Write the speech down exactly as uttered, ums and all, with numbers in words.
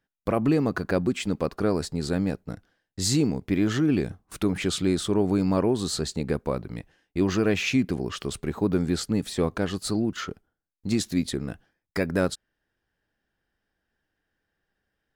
Проблема, как обычно, подкралась незаметно. Зиму пережили, в том числе и суровые морозы со снегопадами, и уже рассчитывал, что с приходом весны все окажется лучше. Действительно, когда...